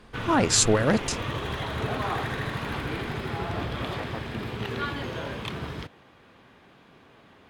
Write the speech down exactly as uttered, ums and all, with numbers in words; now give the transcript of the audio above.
I swear it.